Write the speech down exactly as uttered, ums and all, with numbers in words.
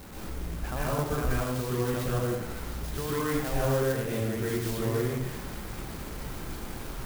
Pound for pound storyteller, storyteller and great story.